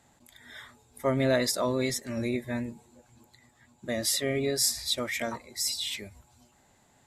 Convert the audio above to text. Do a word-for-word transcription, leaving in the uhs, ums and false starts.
Formula is always enlivened by a serious social issue.